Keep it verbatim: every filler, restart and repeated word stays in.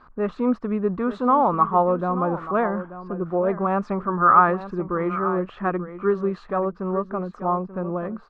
There seems to be the deuce and all in the hollow down by the flare, said the boy, glancing from her eyes to the brazier, which had a grisly skeleton look on its long, thin legs.